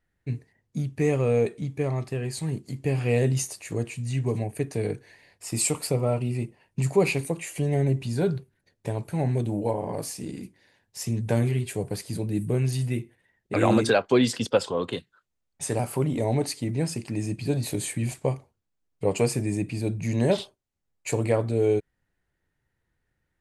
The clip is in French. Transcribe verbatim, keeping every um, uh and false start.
Mm. Hyper, euh, hyper intéressant et hyper réaliste, tu vois. Tu te dis, ouais, mais en fait, euh, c'est sûr que ça va arriver. Du coup, à chaque fois que tu finis un épisode, t'es un peu en mode, waouh, c'est, c'est une dinguerie, tu vois, parce qu'ils ont des bonnes idées. Alors en mode c'est Et la police qui se passe, quoi, ok. c'est la folie. Et en mode, ce qui est bien, c'est que les épisodes, ils se suivent pas. Genre, tu vois, c'est des épisodes d'une heure. Tu regardes, euh,